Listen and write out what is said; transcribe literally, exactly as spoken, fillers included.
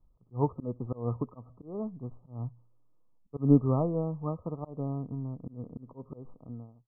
dat die hoogtemeter zo goed kan verkeren. Dus uh, ik ben benieuwd hoe hij, uh, hoe hij gaat rijden in, uh, in, de, in de Gold Race. En uh,